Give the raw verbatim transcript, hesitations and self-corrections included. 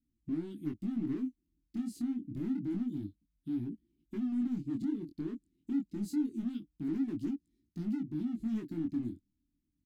ᱱᱚᱣᱟ ᱮᱴᱤᱮᱢ ᱨᱮ ᱛᱤᱥᱦᱚᱸ ᱵᱷᱤᱲ ᱵᱟᱹᱱᱩᱜᱼᱟ ᱟᱨ ᱤᱧ ᱱᱚᱰᱮ ᱦᱤᱡᱩᱜ ᱚᱠᱛᱚ ᱤᱧ ᱛᱤᱥᱦᱚᱸ ᱤᱧᱟᱹᱜ ᱯᱟᱞᱟ ᱞᱟᱹᱜᱤᱫ ᱛᱟᱸᱜᱤ ᱵᱟᱝ ᱦᱩᱭ ᱟᱠᱟᱱ ᱛᱤᱧᱟ।